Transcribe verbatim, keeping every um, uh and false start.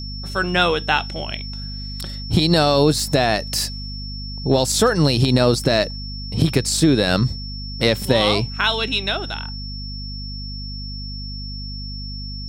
for know at that point? He knows that, well, certainly he knows that he could sue them if well, they... How would he know that?